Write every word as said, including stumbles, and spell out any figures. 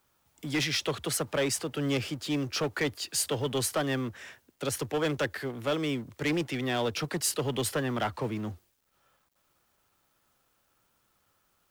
Ježiš, tohto sa pre istotu nechytím, čo keď z toho dostanem, teraz to poviem tak veľmi primitívne, ale čo keď z toho dostanem rakovinu?